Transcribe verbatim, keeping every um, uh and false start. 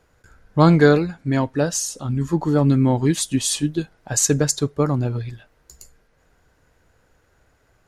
Wrangel met en place un nouveau gouvernement russe du Sud à Sébastopol en avril.